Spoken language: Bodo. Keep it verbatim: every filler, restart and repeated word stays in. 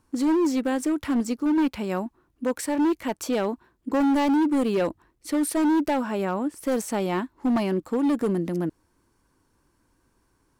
जुन जिबाजौ थामजिगु मायथाइयाव बक्सारनि खाथियाव गंगानि बोरियाव शौचानि दावहायाव शेरशाहया हुमायूनखौ लोगो मोनदोंमोन।